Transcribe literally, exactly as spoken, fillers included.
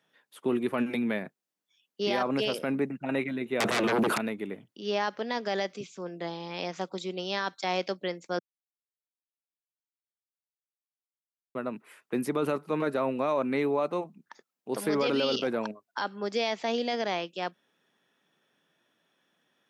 School की funding में। ये, ये आपने सस्पेंड भी दिखाने के लिए किया था, लोग दिखाने के लिए। ये आप ना गलत ही सुन रहे हैं, ऐसा कुछ नहीं है। आप चाहे तो प्रिंसिपल। मैडम प्रिंसिपल सर तो मैं जाऊंगा, और नहीं हुआ तो उससे तो बड़े लेवल पे जाऊंगा। अब मुझे ऐसा ही लग रहा है कि आप